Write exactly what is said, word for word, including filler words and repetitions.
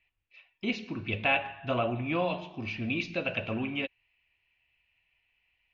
És propietat de la Unió Excursionista de Catalunya.